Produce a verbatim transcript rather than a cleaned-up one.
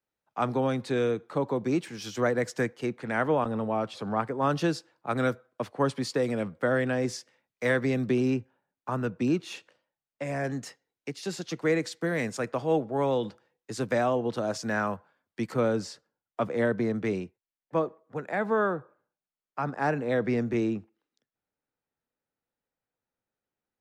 I'm going to Cocoa Beach, which is right next to Cape Canaveral. I'm going to watch some rocket launches. I'm going to, of course, be staying in a very nice Airbnb on the beach. And it's just such a great experience. Like the whole world is available to us now because of Airbnb. But whenever I'm at an Airbnb,